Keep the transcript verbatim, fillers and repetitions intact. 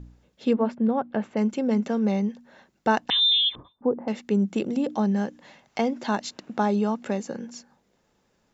He was not A sentimental man, but I would have been deeply honoured and touched by your presence.